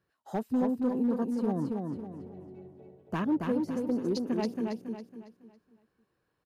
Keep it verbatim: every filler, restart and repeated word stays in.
Hoffnung für Innovation. Darum gibt es in Österreich